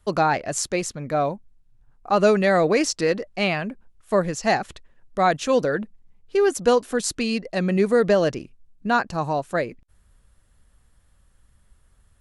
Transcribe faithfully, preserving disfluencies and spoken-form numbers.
guy as spacemen go. Although narrow-waisted and, for his heft, broad-shouldered, he was built for speed and maneuverability, not to haul freight.